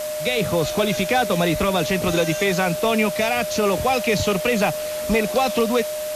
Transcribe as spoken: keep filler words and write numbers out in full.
Guejo squalificato, ma ritrova al centro della difesa Antonio Caracciolo. Qualche sorpresa nel quattro due